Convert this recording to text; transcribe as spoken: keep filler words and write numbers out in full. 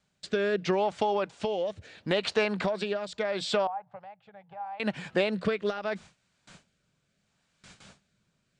Third, draw forward fourth. Next then Kosciuszko's side from Action Again. Then Quick Lover.